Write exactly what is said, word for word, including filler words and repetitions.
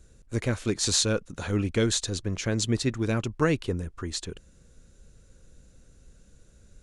The Catholics assert that the Holy Ghost has been transmitted without a break in their priesthood.